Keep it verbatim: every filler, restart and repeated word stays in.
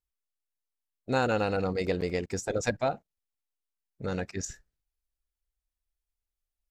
No, no, no, no, no, Miguel, Miguel, que usted no sepa. No, no, que usted.